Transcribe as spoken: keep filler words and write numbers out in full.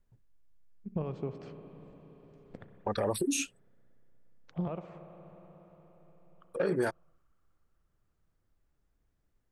اه شفته. ما تعرفوش؟ عارف. طيب يعني.